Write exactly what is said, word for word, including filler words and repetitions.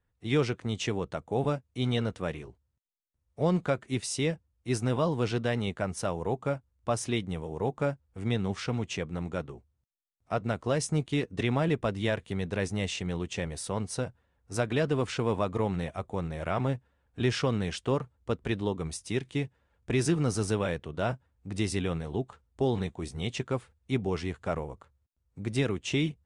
ежик ничего такого и не натворил. Он, как и все, изнывал в ожидании конца урока, последнего урока в минувшем учебном году. Одноклассники дремали под яркими дразнящими лучами солнца, заглядывавшего в огромные оконные рамы, лишенные штор под предлогом стирки, призывно зазывая туда, где зеленый луг, полный кузнечиков и божьих коровок, где ручей,